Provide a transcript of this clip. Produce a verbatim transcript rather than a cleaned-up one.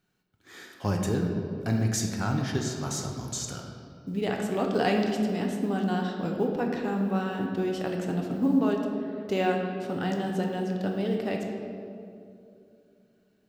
Heute ein mexikanisches Wassermonster. Wie der Axolotl eigentlich zum ersten Mal nach Europa kam, war durch Alexander von Humboldt, der von einer seiner Südamerika-Expeditionen